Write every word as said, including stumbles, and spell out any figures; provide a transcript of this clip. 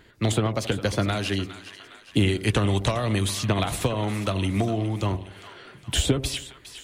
Non seulement parce que le personnage est, est, est un auteur, mais aussi dans la forme, dans les mots, dans tout ça. Puis